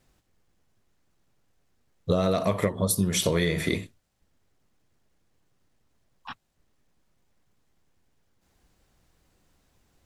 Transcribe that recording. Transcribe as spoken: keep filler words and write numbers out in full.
لا لا، اكرم حسني مش طبيعي فيه.